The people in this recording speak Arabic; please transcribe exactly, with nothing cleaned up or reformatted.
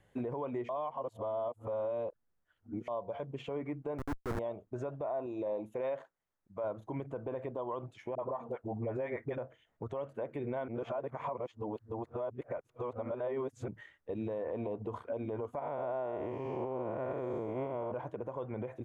اللي هو اللي اه حرس بقى ف اه بحب الشوي جدا جدا يعني، بالذات بقى ال- الفراخ ب- بتكون متبله كده، وقعدت تشويها براحتك وبمزاجك كده، وتقعد تتاكد انها مش عادك حرش وتقعد لما الاقي وسم ال- ال- الدخ الرفاعه، ريحه تبقى تاخد من ريحه